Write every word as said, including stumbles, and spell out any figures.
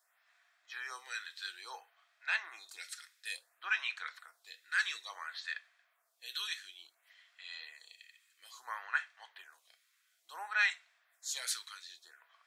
じゅうよんまんえんのツールを何にいくら使って、どれにいくら使って、何を我慢して、えー、どういうふうに、えーまあ、不満をね持っているのか、どのぐらい幸せを感じているのか、